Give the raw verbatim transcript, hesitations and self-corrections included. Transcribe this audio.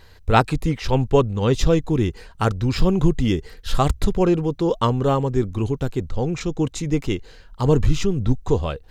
প্রাকৃতিক সম্পদ নয়ছয় করে আর দূষণ ঘটিয়ে স্বার্থপরের মতো আমরা আমাদের গ্রহটাকে ধ্বংস করছি দেখে আমার ভীষণ দুঃখ হয়।